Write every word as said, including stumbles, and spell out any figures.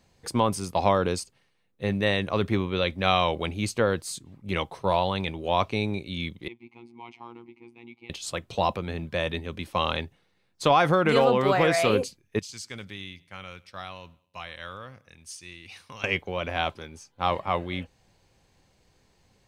six months is the hardest. And then other people will be like, no, when he starts, you know, crawling and walking, you, it becomes much harder because then you can't just like plop him in bed and he'll be fine. So I've heard it all over the place. Right? So it's it's just going to be kind of trial by error and see like what happens, how, how we